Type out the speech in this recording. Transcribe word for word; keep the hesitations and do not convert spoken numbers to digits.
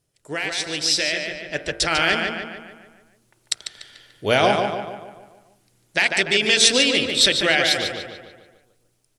Grassley said at the time. Well, that could be misleading, said Grassley.